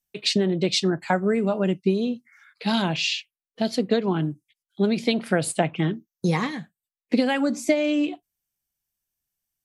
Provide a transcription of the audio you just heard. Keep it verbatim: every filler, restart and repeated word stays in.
addiction and addiction recovery, what would it be? Gosh, that's a good one. Let me think for a second. Yeah. Because I would say